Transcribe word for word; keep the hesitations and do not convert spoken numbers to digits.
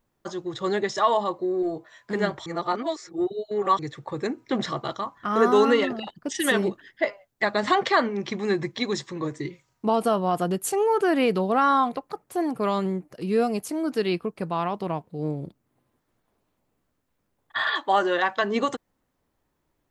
가지고 저녁에 샤워하고 그냥 음. 밖에 나가 누워서 노는 게 좋거든 좀 자다가. 근데 너는 약간 아, 아침에 그치. 뭐 해 약간 상쾌한 기분을 느끼고 싶은 거지. 맞아, 맞아. 내 친구들이 너랑 똑같은 그런 유형의 친구들이 그렇게 말하더라고. 맞아요. 약간 이것도